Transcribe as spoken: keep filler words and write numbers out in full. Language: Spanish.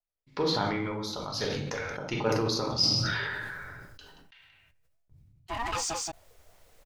Pues a mí me gusta más el Inter. ¿A ti cuál te gusta más?